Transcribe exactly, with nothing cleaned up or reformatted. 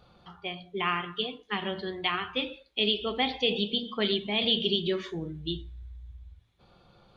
larghe, arrotondate e ricoperte di piccoli peli grigio fulvi.